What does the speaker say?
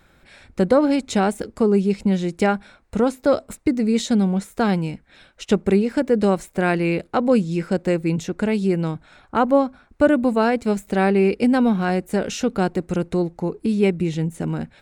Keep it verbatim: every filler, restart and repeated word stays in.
Та довгий час, коли їхнє життя просто в підвішеному стані, щоб приїхати до Австралії або їхати в іншу країну, або перебувають в Австралії і намагаються шукати притулку і є біженцями,